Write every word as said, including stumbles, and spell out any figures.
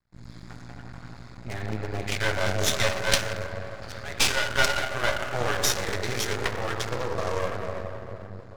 Yeah, I need to make sure that I just get the, make sure I've got the correct boards here. These are the boards for the lower.